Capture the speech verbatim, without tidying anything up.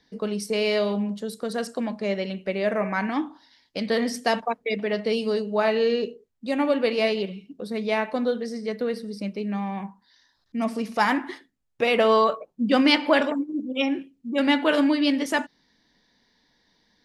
Coliseo, muchas cosas como que del Imperio Romano. Entonces está padre, pero te digo, igual yo no volvería a ir. O sea, ya con dos veces ya tuve suficiente y no, no fui fan. Pero yo me acuerdo muy bien, yo me acuerdo muy bien de esa